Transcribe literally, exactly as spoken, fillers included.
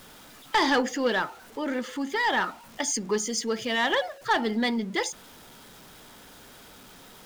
Ahaw tura ur reffut ara aseggas-a s wakraren qabel ma nedder